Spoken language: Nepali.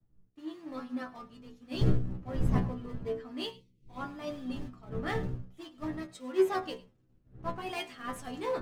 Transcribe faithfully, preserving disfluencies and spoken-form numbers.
तीन महिना अघिदेखि नै पैसाको लोभ देखाउने अनलाइन लिङ्कहरुमा क्लिक गर्न छोडिसके। तपाईलाई थाहा छैन?